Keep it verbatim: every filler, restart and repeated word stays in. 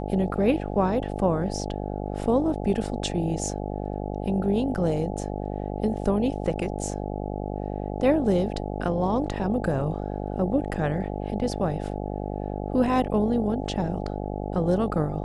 In a great wide forest, full of beautiful trees, and green glades, and thorny thickets, there lived, a long time ago, a woodcutter and his wife, who had only one child, a little girl.